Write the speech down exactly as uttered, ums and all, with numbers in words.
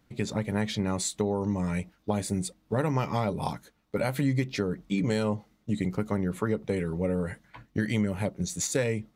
because I can actually now store my license right on my iLock. But after you get your email, you can click on your free update or whatever your email happens to say,